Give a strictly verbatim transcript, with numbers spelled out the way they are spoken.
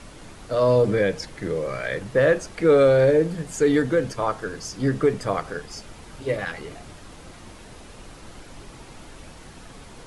Oh, that's good. That's good. So you're good talkers. You're good talkers. Yeah, yeah.